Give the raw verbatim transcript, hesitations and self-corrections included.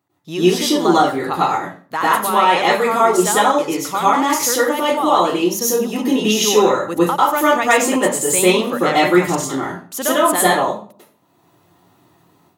You, you should love your car. That's why every car we sell is CarMax certified quality, so you can be sure with upfront pricing that's the same for every customer. So don't settle.